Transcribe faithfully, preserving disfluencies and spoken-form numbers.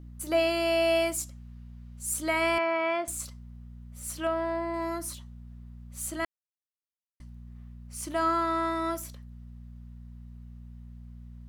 slæst, slæst, slåst, slæst, slåst.